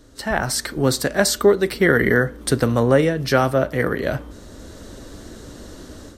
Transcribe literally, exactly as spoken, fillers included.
Task was to escort the carrier to the Malaya-Java area.